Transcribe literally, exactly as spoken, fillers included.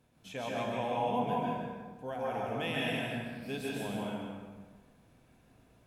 shall be called woman, for out of man this one